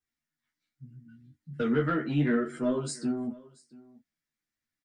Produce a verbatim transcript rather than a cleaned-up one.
The River Eder flows through